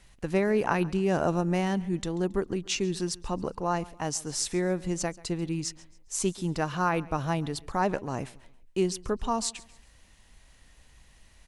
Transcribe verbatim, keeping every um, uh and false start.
The very idea of a man who deliberately chooses public life as the sphere of his activities, seeking to hide behind his private life, is preposterous.